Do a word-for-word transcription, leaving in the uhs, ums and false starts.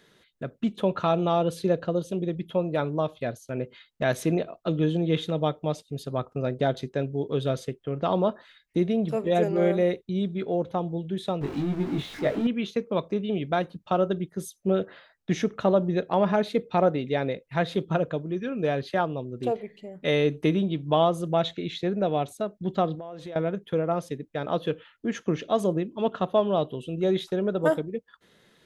Ya bir ton karın ağrısıyla kalırsın, bir de bir ton yani laf yersin. Hani yani senin gözünün yaşına bakmaz kimse baktığın zaman gerçekten bu özel sektörde, ama dediğin gibi Tabii eğer canım. böyle iyi bir ortam bulduysan da iyi bir iş, ya iyi bir işletme, bak dediğim gibi belki parada bir kısmı düşük kalabilir ama her şey para değil. Yani her şey para, kabul ediyorum da yani şey anlamda değil. Tabii ki. Ee, dediğin gibi bazı başka işlerin de varsa bu tarz bazı yerlerde tolerans edip, yani atıyorum üç kuruş az alayım ama kafam rahat olsun. Diğer işlerime de Heh, bakabilirim.